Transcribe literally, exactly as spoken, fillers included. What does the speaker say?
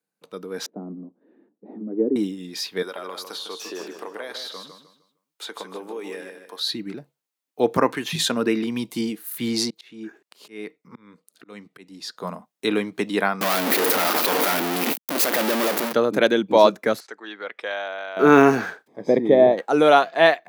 Da dove stanno. E magari si vedrà lo stesso Sì. tipo di progresso? Secondo voi è possibile? O proprio ci sono dei limiti fisici che mm, lo impediscono e lo impediranno anche tra otto anni? Mi sa che abbiamo la puntata tre del podcast qui perché... Ah, perché sì. Allora è,